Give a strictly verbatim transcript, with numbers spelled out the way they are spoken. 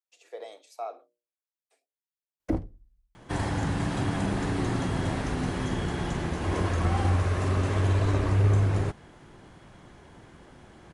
diferente, sabe?